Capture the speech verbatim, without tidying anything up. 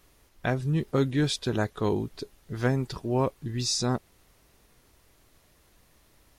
Avenue Auguste Lacote, vingt-trois, huit cents